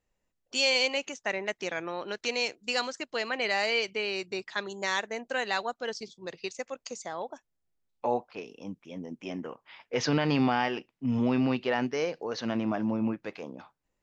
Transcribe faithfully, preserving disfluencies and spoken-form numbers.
Tiene que estar en la tierra, no, no tiene, digamos que puede manera de, de, de caminar dentro del agua, pero sin sumergirse porque se ahoga. Ok, entiendo, entiendo. ¿Es un animal muy, muy grande o es un animal muy, muy pequeño?